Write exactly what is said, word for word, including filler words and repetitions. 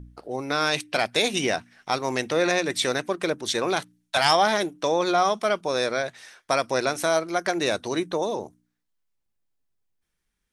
una estrategia al momento de las elecciones porque le pusieron las trabas en todos lados para poder, eh, para poder lanzar la candidatura y todo.